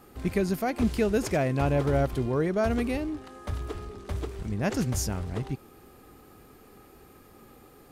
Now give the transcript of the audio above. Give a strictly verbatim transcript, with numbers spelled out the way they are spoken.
Because if I can kill this guy and not ever have to worry about him again, I mean, that doesn't sound right.